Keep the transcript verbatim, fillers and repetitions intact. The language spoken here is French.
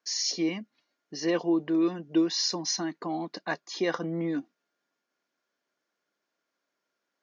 Sié, zéro deux, deux cent cinquante à Thiernieux